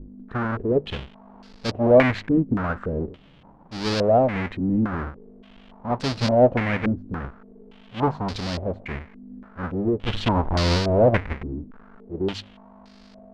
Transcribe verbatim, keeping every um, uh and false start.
to interrupt him. But you are mistaken, my friend. You will allow me to name you. Nothing can alter my destiny. Listen to my history, and you will perceive how irrevocably it is